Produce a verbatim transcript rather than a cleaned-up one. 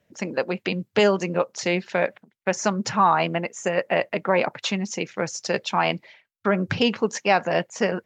something that we've been building up to for, for some time. And it's a, a great opportunity for us to try and bring people together to